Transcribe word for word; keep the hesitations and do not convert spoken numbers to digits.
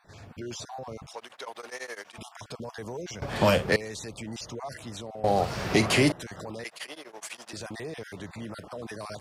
deux cents producteurs de lait du département des Vosges. Ouais. Et c'est une histoire qu'ils ont écrite, qu'on a écrite au fil des années. Depuis maintenant, on est dans la